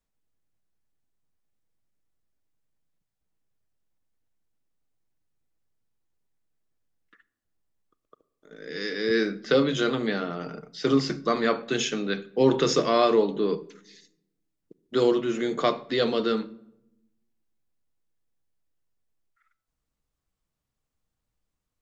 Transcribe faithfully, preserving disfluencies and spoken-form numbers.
Ee, tabii canım ya. Sırılsıklam yaptın şimdi. Ortası ağır oldu. Doğru düzgün katlayamadım.